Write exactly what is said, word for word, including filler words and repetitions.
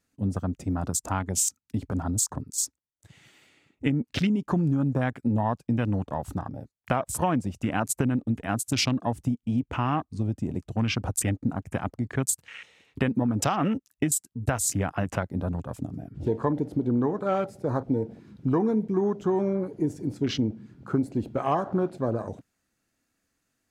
unserem Thema des Tages. Ich bin Hannes Kunz. Im Klinikum Nürnberg Nord in der Notaufnahme. Da freuen sich die Ärztinnen und Ärzte schon auf die E P A, so wird die elektronische Patientenakte abgekürzt. Denn momentan ist das hier Alltag in der Notaufnahme. Der kommt jetzt mit dem Notarzt, der hat eine Lungenblutung, ist inzwischen künstlich beatmet, weil er auch